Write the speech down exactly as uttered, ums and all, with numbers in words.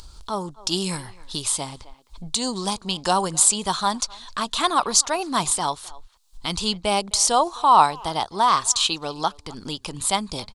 "Oh dear," he said, "do let me go and see the hunt. I cannot restrain myself." And he begged so hard that at last she reluctantly consented.